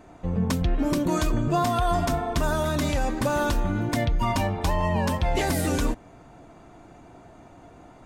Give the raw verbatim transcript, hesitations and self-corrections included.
Mungu yupo mahali hapa.